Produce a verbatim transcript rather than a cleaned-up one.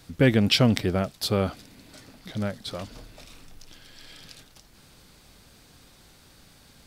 big and chunky, that uh, connector.